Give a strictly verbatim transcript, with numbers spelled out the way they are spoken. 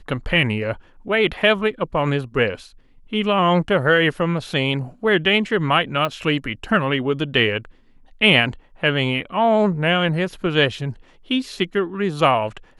Campania weighed heavily upon his breast. He longed to hurry from a scene where danger might not sleep eternally with the dead, and, having it all now in his possession, he secretly resolved